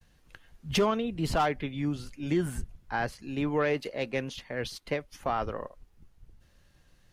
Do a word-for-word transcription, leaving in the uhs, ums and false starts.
Johnny decides to use Liz as leverage against her stepfather.